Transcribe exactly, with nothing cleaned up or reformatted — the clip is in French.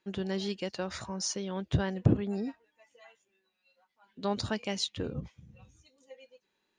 de navigateur français Antoine Bruni d'Entrecasteaux.